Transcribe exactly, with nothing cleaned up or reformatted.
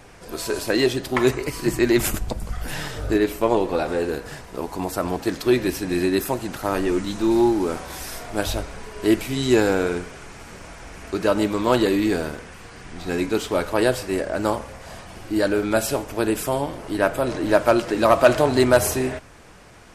Ça, ça y est, j'ai trouvé les éléphants. Les éléphants, donc on, avait, on commence à monter le truc, c'est des éléphants qui travaillaient au Lido, ou, euh, machin. Et puis, euh, au dernier moment, il y a eu euh, une anecdote, je trouve incroyable, c'était, ah non, il y a le masseur pour éléphants, il n'a pas, il a pas, il n'aura pas le temps de les masser.